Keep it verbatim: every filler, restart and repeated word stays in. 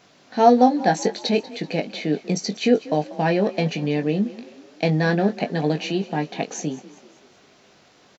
how long does it take to get to Institute of BioEngineering and Nanotechnology by taxi